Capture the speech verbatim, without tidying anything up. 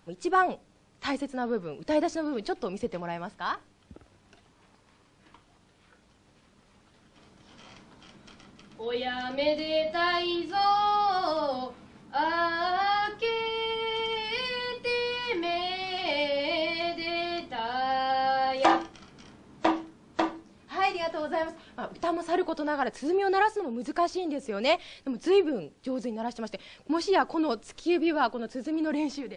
一番大切な部分、歌い出しの部分、ちょっと見せてもらえますか。おやめでたいぞ開けてめでたや。はい、ありがとうございます。まあ、歌もさることながら鼓を鳴らすのも難しいんですよね。でも随分上手に鳴らしてまして、もしやこの月指はこの鼓の練習で